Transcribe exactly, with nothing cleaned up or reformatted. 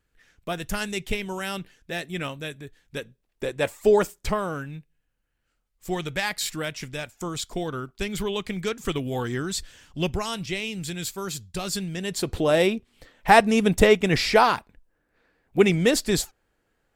By the time they came around that, you know, that that that that fourth turn for the backstretch of that first quarter, things were looking good for the Warriors. LeBron James, in his first dozen minutes of play, hadn't even taken a shot. When he missed his